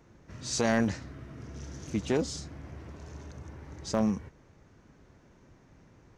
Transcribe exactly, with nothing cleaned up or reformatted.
sand features, some